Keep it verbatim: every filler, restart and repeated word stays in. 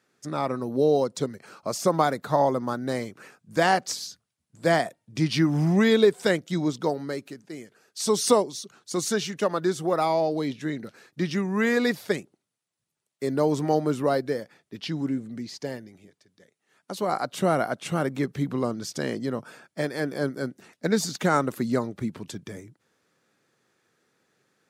It's not an award to me or somebody calling my name. That's that. Did you really think you was going to make it then? So, so, so since you're talking about this is what I always dreamed of, did you really think in those moments right there that you would even be standing here today? That's why I try to I try to give people to understand, you know, and and and and and this is kind of for young people today.